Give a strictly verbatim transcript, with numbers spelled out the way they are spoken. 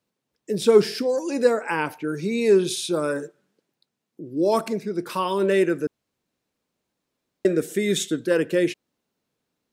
And so shortly thereafter, he is uh, walking through the colonnade of the in the Feast of Dedication.